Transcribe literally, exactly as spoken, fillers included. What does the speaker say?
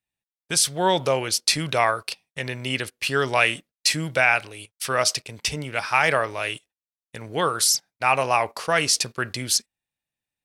This world, though, is too dark and in need of pure light too badly for us to continue to hide our light, and worse, not allow Christ to produce it.